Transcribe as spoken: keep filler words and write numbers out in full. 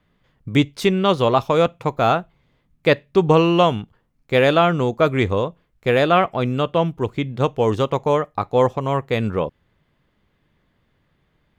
বিচ্ছিন্ন জলাশয়ত থকা কেট্টুভল্লম কেৰালাৰ নৌকাগৃহ কেৰালাৰ অন্যতম প্ৰসিদ্ধ পৰ্যটকৰ আকৰ্ষণৰ কেন্দ্ৰ।